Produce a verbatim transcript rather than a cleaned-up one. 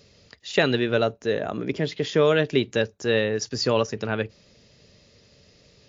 kände vi väl att ja, men vi kanske ska köra ett litet eh, specialavsnitt den här veckan.